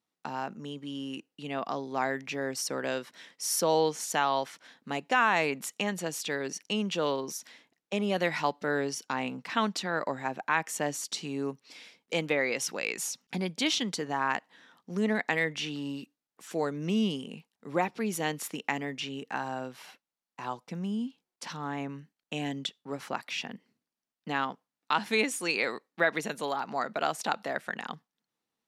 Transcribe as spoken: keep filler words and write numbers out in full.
uh, maybe, you know, a larger sort of soul self, my guides, ancestors, angels, any other helpers I encounter or have access to in various ways. In addition to that, lunar energy for me represents the energy of alchemy, time, and reflection. Now, obviously, it represents a lot more, but I'll stop there for now.